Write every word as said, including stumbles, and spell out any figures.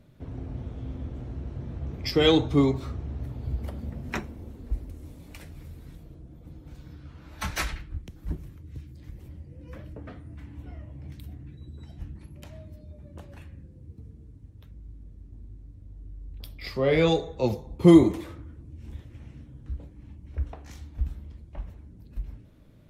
trail poop. Trail of poop.